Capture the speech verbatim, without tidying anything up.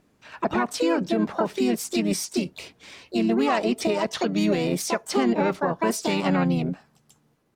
À partir d'un profil stylistique, il lui a été attribué certaines œuvres restées anonymes.